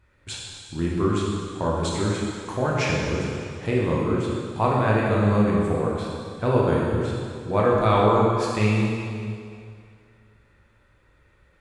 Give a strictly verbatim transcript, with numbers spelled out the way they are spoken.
reapers, harvesters, corn shalers, hay loaders, automatic unloading forks, elevators, water power, steam,